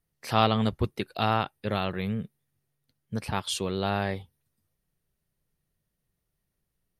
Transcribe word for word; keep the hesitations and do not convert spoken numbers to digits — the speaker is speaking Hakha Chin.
Thlalang na put tikah i ralring, na thlak sual lai.